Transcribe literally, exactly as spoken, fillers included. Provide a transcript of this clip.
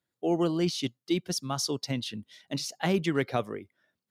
or release your deepest muscle tension and just aid your recovery.